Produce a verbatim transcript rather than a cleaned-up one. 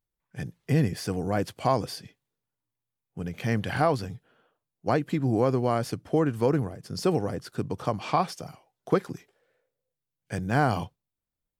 and any civil rights policy. When it came to housing, white people who otherwise supported voting rights and civil rights could become hostile quickly. And now,